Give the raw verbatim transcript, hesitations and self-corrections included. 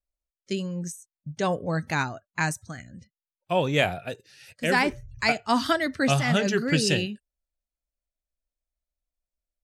things don't work out as planned. Oh yeah. Because I, I a hundred percent agree.